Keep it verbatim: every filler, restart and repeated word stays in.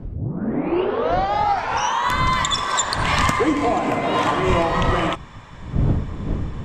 Three pointer.